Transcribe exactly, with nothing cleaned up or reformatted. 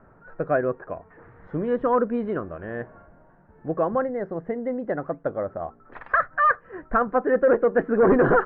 戦えるわけか。シミュレーション アールピージー なんだね。僕あんまりね、その宣伝見てなかったからさ。単発で撮る人ってすごいな。